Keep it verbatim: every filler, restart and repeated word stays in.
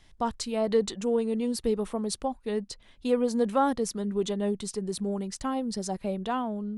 But, he added, drawing a newspaper from his pocket, here is an advertisement which I noticed in this morning's Times as I came down.